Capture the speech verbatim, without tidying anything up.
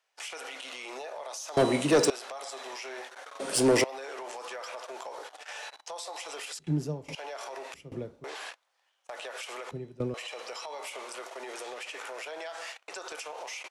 przedwigilijny oraz sama Wigilia to jest bardzo duży, wzmożony ruch w oddziałach ratunkowych. To są przede wszystkim zaostrzenia chorób przewlekłych, tak jak przewlekłe niewydolności oddechowe, przewlekłe niewydolności krążenia i dotyczą